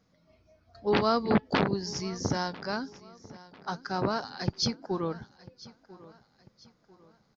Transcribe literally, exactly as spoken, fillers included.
uwabukuzizaga akaba akikurora